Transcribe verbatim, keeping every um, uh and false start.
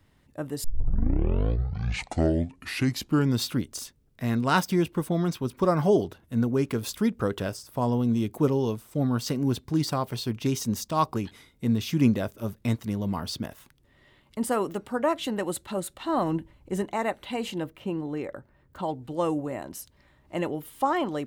of this. It's called Shakespeare in the Streets, and last year's performance was put on hold in the wake of street protests following the acquittal of former Saint Louis police officer Jason Stockley in the shooting death of Anthony Lamar Smith. And so the production that was postponed is an adaptation of King Lear called Blow Winds, and it will finally